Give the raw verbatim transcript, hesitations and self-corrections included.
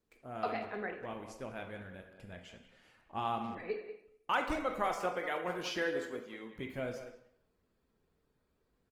Um, okay, I'm ready. While we still have internet connection. Um, right. I came across something, I want to share this with you because